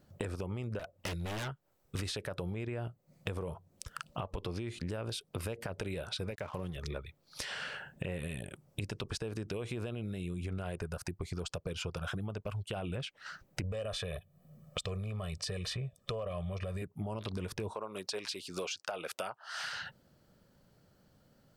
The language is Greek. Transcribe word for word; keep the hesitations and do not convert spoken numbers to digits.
εβδομήντα εννέα δισεκατομμύρια ευρώ από το δύο χιλιάδες δεκατρία, σε δέκα χρόνια δηλαδή. Ε, είτε το πιστεύετε είτε όχι, δεν είναι η United αυτή που έχει δώσει τα περισσότερα χρήματα, υπάρχουν και άλλες. Την πέρασε στο νήμα η Chelsea, τώρα όμως, δηλαδή μόνο τον τελευταίο χρόνο η Chelsea έχει δώσει τα λεφτά.